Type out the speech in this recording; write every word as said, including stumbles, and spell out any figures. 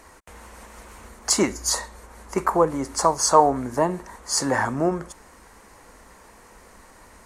D tidet, tikwal yettaḍsa umdan s lehmum.